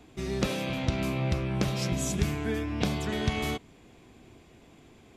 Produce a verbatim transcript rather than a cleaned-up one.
She's slipping